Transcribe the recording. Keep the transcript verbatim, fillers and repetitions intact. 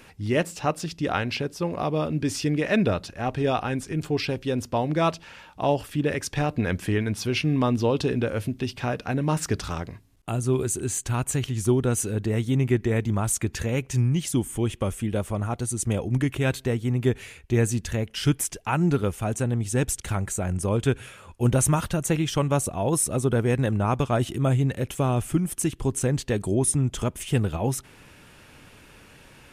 Jetzt hat sich die Einschätzung aber ein bisschen geändert. R P R eins Infochef Jens Baumgart, auch viele Experten empfehlen inzwischen, man sollte in der Öffentlichkeit eine Maske tragen. Also es ist tatsächlich so, dass äh, derjenige, der die Maske trägt, nicht so furchtbar viel davon hat. Es ist mehr umgekehrt. Derjenige, der sie trägt, schützt andere, falls er nämlich selbst krank sein sollte. Und das macht tatsächlich schon was aus. Also da werden im Nahbereich immerhin etwa fünfzig Prozent der großen Tröpfchen raus.